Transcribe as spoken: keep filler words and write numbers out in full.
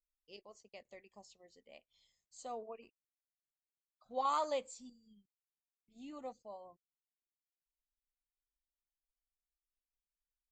able to get thirty customers a day. So what do you, quality, beautiful.